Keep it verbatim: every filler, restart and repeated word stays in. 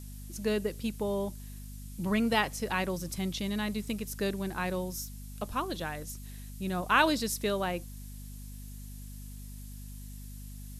It's good that people bring that to idols' attention, and I do think it's good when idols apologize. You know, I always just feel like